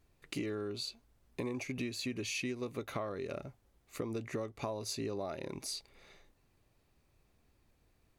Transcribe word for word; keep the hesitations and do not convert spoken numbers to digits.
gears and introduce you to Sheila Vicaria from the Drug Policy Alliance.